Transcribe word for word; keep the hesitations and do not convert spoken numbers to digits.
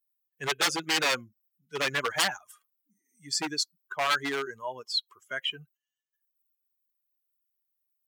And it doesn't mean I'm that I never have. You see this car here in all its perfection?